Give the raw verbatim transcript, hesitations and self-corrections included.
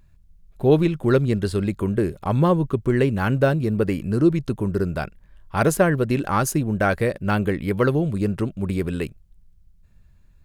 கோவில் குளம் என்று சொல்லிக்கொண்டு அம்மாவுக்குப் பிள்ளை நான்தான் என்பதை நிரூபித்துக் கொண்டிருந்தான். அரசாள்வதில் ஆசை உண்டாக நாங்கள் எவ்வளவோ முயன்றும் முடியவில்லை.